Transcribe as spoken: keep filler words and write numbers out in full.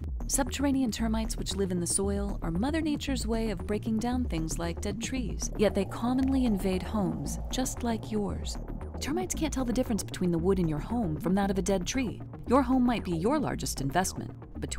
Subterranean termites, which live in the soil, are Mother Nature's way of breaking down things like dead trees, yet they commonly invade homes, just like yours. Termites can't tell the difference between the wood in your home from that of a dead tree. Your home might be your largest investment, but to